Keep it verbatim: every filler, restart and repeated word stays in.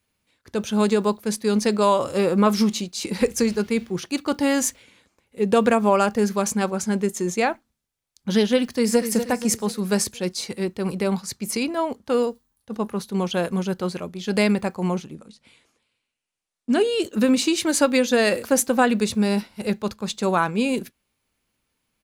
Kto przechodzi obok kwestującego, ma wrzucić coś do tej puszki, tylko to jest dobra wola, to jest własna, własna decyzja, że jeżeli ktoś zechce w taki sposób wesprzeć tę ideę hospicyjną, to, to po prostu może, może to zrobić, że dajemy taką możliwość. No i wymyśliliśmy sobie, że kwestowalibyśmy pod kościołami.